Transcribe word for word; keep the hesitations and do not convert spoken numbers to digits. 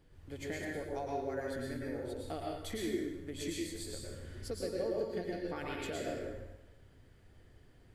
to transport all the waters and minerals up to the Chute system. So they both depend upon each other.